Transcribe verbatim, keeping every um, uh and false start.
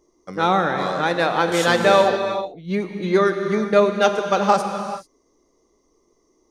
I mean, all right, uh, I know. I mean, I know you. You're you know nothing but hustle.